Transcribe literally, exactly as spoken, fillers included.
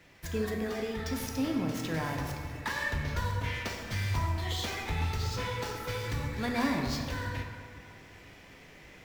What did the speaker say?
Skin's ability to stay moisturized. Laneige.